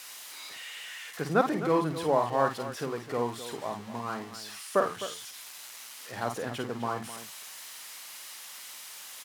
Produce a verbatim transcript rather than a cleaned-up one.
Because nothing goes into our hearts until it goes to our minds first. It has to enter the mind